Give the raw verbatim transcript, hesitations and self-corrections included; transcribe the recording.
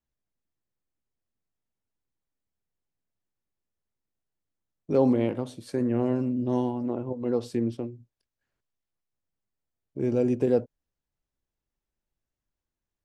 De Homero, sí señor, no, no es Homero Simpson, de la literatura.